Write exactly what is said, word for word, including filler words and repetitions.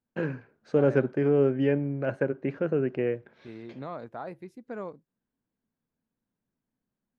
Son A ver, acertijos bien acertijos, así que sí, no, estaba difícil, pero